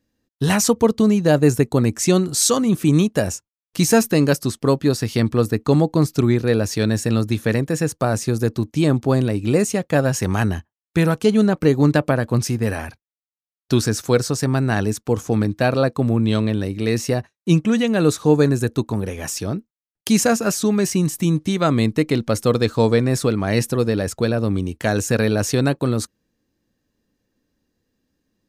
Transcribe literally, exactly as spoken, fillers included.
Las oportunidades de conexión son infinitas. Quizás tengas tus propios ejemplos de cómo construir relaciones en los diferentes espacios de tu tiempo en la iglesia cada semana, pero aquí hay una pregunta para considerar. ¿Tus esfuerzos semanales por fomentar la comunión en la iglesia incluyen a los jóvenes de tu congregación? Quizás asumes instintivamente que el pastor de jóvenes o el maestro de la escuela dominical se relaciona con los